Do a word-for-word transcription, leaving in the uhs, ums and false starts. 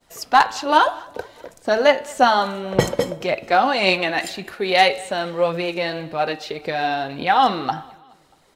spatula. So let's um, get going and actually create some raw vegan butter chicken. Yum!